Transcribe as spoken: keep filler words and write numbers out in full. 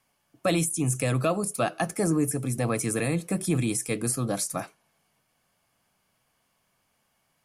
Палестинское руководство отказывается признавать Израиль как еврейское государство.